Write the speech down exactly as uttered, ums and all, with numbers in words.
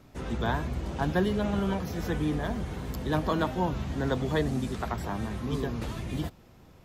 Diba? Ang dali lang naman kasi sabihin na, ilang taon ako na nabuhay na hindi kita kasama. Hindi ka, hindi